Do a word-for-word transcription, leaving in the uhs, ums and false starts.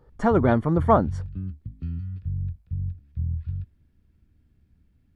Telegram from the front.